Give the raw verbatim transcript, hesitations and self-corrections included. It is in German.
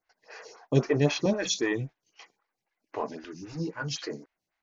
Und in der Schlange stehen, boah, wenn du nie anstehen